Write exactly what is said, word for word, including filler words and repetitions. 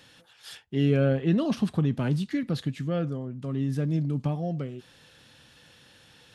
Et, euh, et non, je trouve qu'on n'est pas ridicule parce que tu vois, dans, dans les années de nos parents, ben,